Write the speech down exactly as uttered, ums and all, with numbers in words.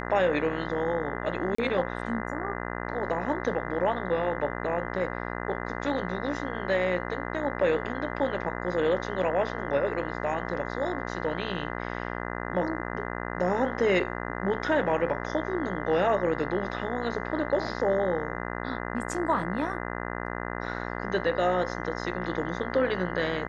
나빠요 이러면서 아니 오히려 어, 진짜? 어 나한테 막 뭐라는 거야 막 나한테 어 그쪽은 누구신데 땡땡 오빠 여- 핸드폰을 바꿔서 여자친구라고 하시는 거예요? 이러면서 나한테 막 쏘아붙이더니 막 나- 나한테 못할 말을 막 퍼붓는 거야. 그런데 너무 당황해서 폰을 껐어. 미친 거 아니야? 근데 내가 진짜 지금도 너무 손 떨리는데